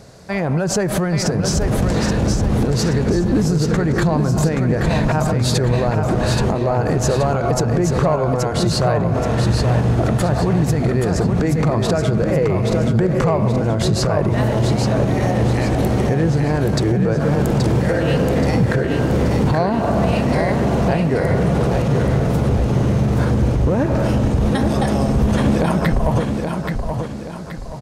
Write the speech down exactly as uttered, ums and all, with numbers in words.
I am. Let's say, for instance, let's, say for instance let's look at this. This is a pretty common thing that happens to a lot of, a lot. It's a lot of. It's a big problem in our society. In fact, what do you think it is? A big problem. Starts with the A. It's a big problem in our society. It is an attitude, but huh? Anger. Anger. What? Alcohol. Alcohol.